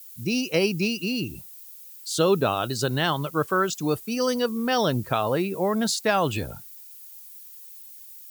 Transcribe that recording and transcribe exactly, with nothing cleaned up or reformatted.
D A D E. Sodod is a noun that refers to a feeling of melancholy or nostalgia.